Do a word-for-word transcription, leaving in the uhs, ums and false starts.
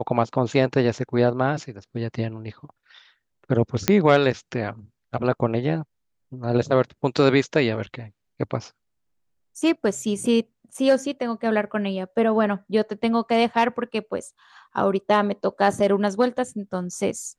poco más conscientes, ya se cuidan más y después ya tienen un hijo. Pero pues sí, igual, este, habla con ella, dale saber tu punto de vista y a ver qué, qué pasa. Sí, pues sí, sí, sí o sí tengo que hablar con ella, pero bueno, yo te tengo que dejar porque pues ahorita me toca hacer unas vueltas, entonces